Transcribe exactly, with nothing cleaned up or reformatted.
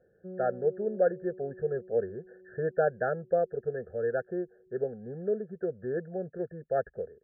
তার নতুন বাড়িতে পৌঁছানোর পরে সে তার ডান পা প্রথমে ঘরে রাখে এবং নিম্নলিখিত বেদ মন্ত্রটি পাঠ করে।